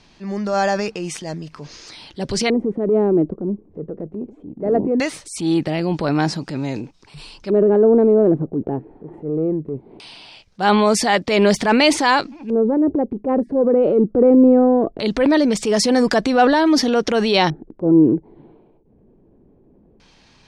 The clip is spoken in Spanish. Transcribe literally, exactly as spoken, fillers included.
el mundo árabe e islámico. La poesía necesaria me toca a mí. ¿Te toca a ti? Sí. ¿Ya la tienes? Sí, traigo un poemazo que me, que me regaló un amigo de la facultad. Excelente. Vamos a de nuestra mesa. Nos van a platicar sobre el premio, el premio a la investigación educativa. Hablábamos el otro día con...